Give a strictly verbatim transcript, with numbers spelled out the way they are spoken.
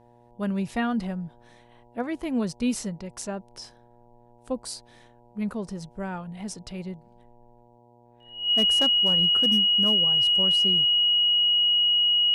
When we found him, everything was decent except... Fuchs wrinkled his brow and hesitated. Except what he couldn't nowise foresee.